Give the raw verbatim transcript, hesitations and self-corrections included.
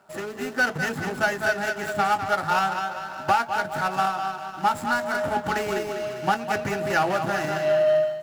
शिव जी का वेशभूषा ऐसा है कि सांप कर हार, बाघ कर छाला, मसना कर खोपड़ी मन के तीन से आवत है।